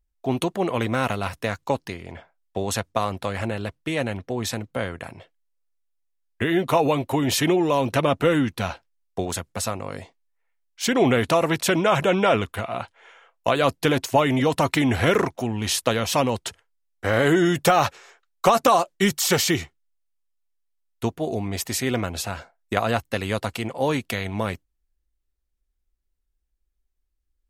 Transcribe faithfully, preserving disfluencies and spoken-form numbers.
Kun Tupun oli määrä lähteä kotiin, puuseppä antoi hänelle pienen puisen pöydän. Niin kauan kuin sinulla on tämä pöytä, puuseppä sanoi. Sinun ei tarvitse nähdä nälkää. Ajattelet vain jotakin herkullista ja sanot, pöytä, kata itsesi. Tupu ummisti silmänsä ja ajatteli jotakin oikein maittaa.